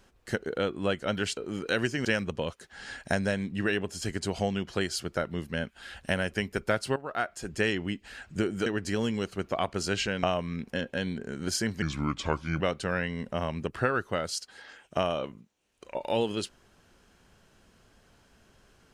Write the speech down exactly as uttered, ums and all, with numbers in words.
uh, like understand everything, understand the book, and then you were able to take it to a whole new place with that movement. And I think that that's where we're at today. We the, the, they were dealing with with the opposition, um, and, and the same things we were talking about during um, the prayer request. Uh, all of this.